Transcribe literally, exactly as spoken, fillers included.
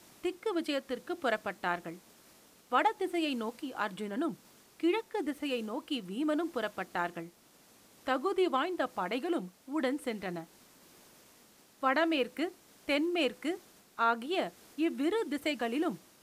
திக்கு விஜயத்திற்கு புறப்பட்டார்கள். வட திசையை நோக்கி அர்ஜுனனும் கிழக்கு திசையை நோக்கி வீமனும் புறப்பட்டார்கள். தகுதி வாய்ந்த படைகளும் உடன் சென்றன. வடமேற்கு தென்மேற்கு ஆகிய இவ்விரு திசைகளிலும்